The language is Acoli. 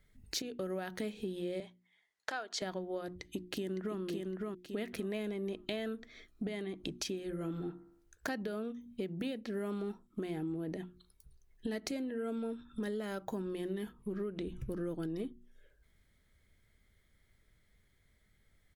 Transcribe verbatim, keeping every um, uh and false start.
ci orwakke iye ka ocako wot i kin romi wek inene ni en bene itye romo ka dong ibit romo me amuda. Latin romo mala kom mine Urudi uruko ni